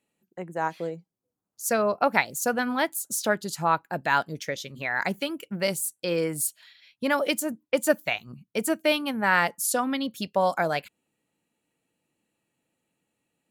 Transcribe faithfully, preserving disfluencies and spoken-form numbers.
Exactly. So, okay. So then let's start to talk about nutrition here. I think this is, you know, it's a it's a thing. It's a thing in that so many people are like